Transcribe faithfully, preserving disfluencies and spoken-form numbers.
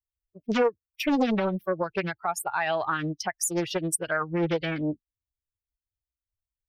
You're truly known for working across the aisle on tech solutions that are rooted in